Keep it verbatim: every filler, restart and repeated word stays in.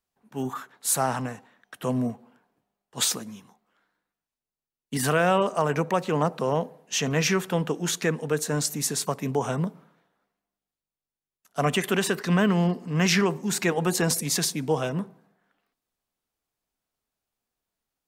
Bůh sáhne k tomu poslednímu. Izrael ale doplatil na to, že nežil v tomto úzkém obecenství se svatým Bohem. Ano, těchto deset kmenů nežilo v úzkém obecenství se svým Bohem,